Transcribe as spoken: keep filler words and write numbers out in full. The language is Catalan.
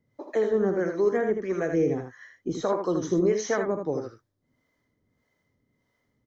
És una verdura de primavera i sol consumir-se al vapor.